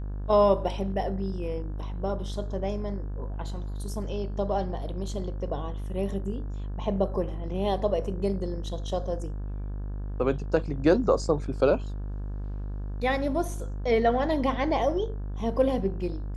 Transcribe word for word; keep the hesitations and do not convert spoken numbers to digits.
اه بحب قوي، بحبها بالشطة دايما، عشان خصوصا ايه الطبقة المقرمشة اللي بتبقى على الفراخ دي، بحب اكلها، اللي هي طبقة الجلد اللي مشطشطة دي. طب انت بتاكلي الجلد اصلا في الفراخ؟ يعني بص، آه، لو انا جعانة قوي هاكلها بالجلد.